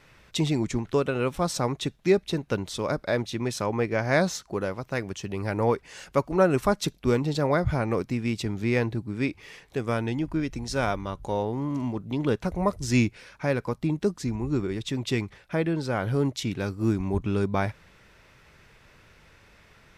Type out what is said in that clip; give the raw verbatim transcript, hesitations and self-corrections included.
Chương trình của chúng tôi đang được phát sóng trực tiếp trên tần số ép em chín mươi sáu mê ga héc của Đài Phát thanh và Truyền hình Hà Nội và cũng đang được phát trực tuyến trên trang web hanoitv chấm vn, thưa quý vị. Và nếu như quý vị thính giả mà có một những lời thắc mắc gì hay là có tin tức gì muốn gửi về cho chương trình, hay đơn giản hơn chỉ là gửi một lời bài